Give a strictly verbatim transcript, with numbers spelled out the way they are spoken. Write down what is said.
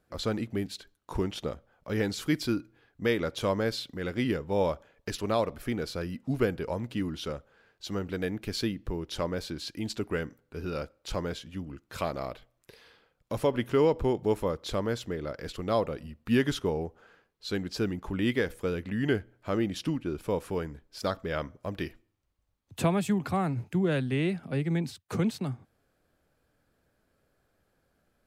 og så ikke mindst kunstner. Og i hans fritid maler Thomas malerier, hvor astronauter befinder sig i uvante omgivelser, som man blandt andet kan se på Thomas' Instagram, der hedder Thomas Juhl Kranart. Og for at blive klogere på, hvorfor Thomas maler astronauter i birkeskove, så inviterede min kollega Frederik Lyne ham ind i studiet for at få en snak med ham om det. Thomas Juhl Kran, du er læge og ikke mindst kunstner.